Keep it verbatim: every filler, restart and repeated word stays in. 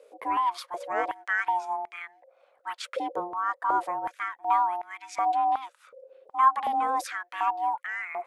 graves with rotting bodies in them, which people walk over without knowing what is underneath. Nobody knows how bad you are,